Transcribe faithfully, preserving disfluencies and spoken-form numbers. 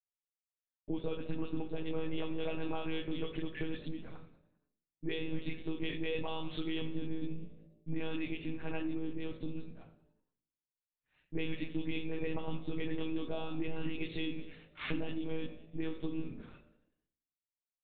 우선 세무스 목사님은 염려하는 말을 또 이렇게도 표현했습니다. 내 의식 속에 내 마음속의 염려는 내 안에 계신 하나님을 내어쏟는다. 내 의식 속에 있는 내 마음속에 있는 염려가 내 안에 계신 하나님을 내어쏟는다.